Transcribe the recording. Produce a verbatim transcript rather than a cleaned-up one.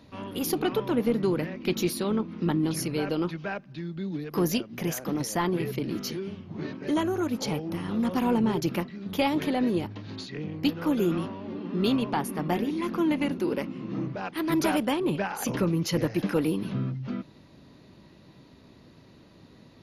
E soprattutto le verdure, che ci sono ma non si vedono. Così crescono sani e felici. La loro ricetta ha una parola magica, che è anche la mia. Piccolini, mini pasta Barilla con le verdure. A mangiare bene si comincia da piccolini.